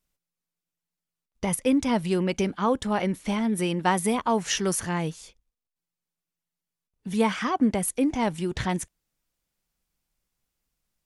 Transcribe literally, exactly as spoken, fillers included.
Das Interview mit dem Autor im Fernsehen war sehr aufschlussreich. Wir haben das Interview transkribiert.